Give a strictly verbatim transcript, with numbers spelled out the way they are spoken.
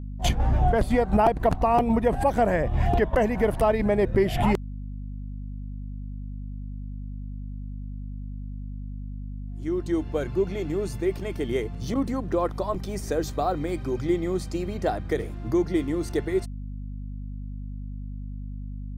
हैसियत नायब कप्तान मुझे फ़ख्र है कि पहली गिरफ्तारी मैंने पेश की। यूट्यूब पर गूगली न्यूज देखने के लिए यूट्यूब डॉट कॉम की सर्च बार में गूगली न्यूज टीवी टाइप करें। गूगली न्यूज के पेज